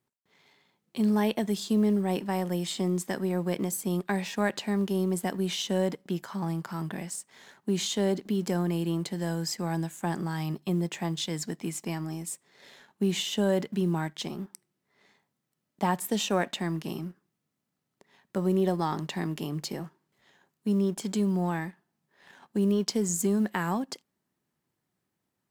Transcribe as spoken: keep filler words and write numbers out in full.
In light of the human right violations that we are witnessing, our short-term game is that we should be calling Congress. We should be donating to those who are on the front line in the trenches with these families. We should be marching. That's the short-term game. But we need a long-term game too. We need to do more. We need to zoom out